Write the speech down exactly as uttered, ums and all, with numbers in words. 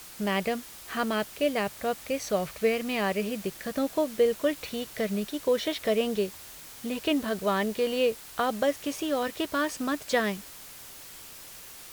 Madam, हम आपके laptop के सॉफ़्टवेयर में आ रही दिक्कतों को बिलकुल ठीक करने की कोशिश करेंगे, लेकिन भगवान के लिए आप बस किसी और के पास मत जाएँ।